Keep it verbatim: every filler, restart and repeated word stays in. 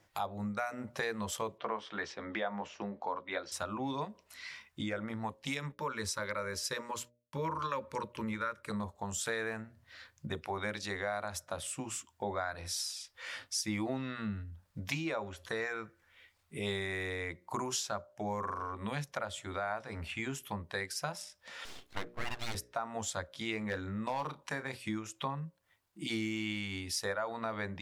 abundante, nosotros les enviamos un cordial saludo y al mismo tiempo les agradecemos por la oportunidad que nos conceden de poder llegar hasta sus hogares. Si un día usted eh, cruza por nuestra ciudad en Houston, Texas, recuerde, estamos aquí en el norte de Houston y será una bendición